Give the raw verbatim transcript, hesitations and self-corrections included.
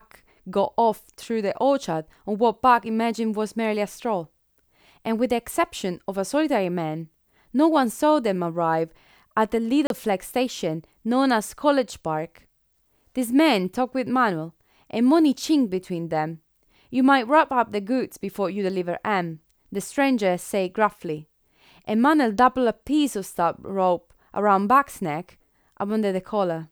got off through the orchard on what Buck imagined was merely a stroll. And with the exception of a solitary man, no one saw them arrive at the little flag station known as College Park. These men talked with Manuel, and money chinked between them. "You might wrap up the goods before you deliver 'em," the stranger said gruffly, and Manuel doubled a piece of stout rope around Buck's neck, up under the collar.